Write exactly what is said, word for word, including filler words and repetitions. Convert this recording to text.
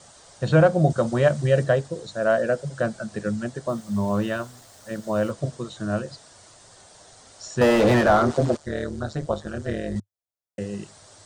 Eso era como que muy, muy arcaico, o sea, era, era como que an- anteriormente cuando no había eh, modelos computacionales, se generaban como que unas ecuaciones de,